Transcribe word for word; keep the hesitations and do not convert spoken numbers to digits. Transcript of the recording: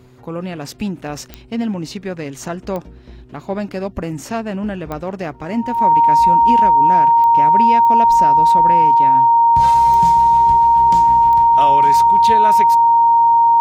colonia Las Pintas, en el municipio de El Salto. La joven quedó prensada en un elevador de aparente fabricación irregular que habría colapsado sobre ella. Ahora escuche las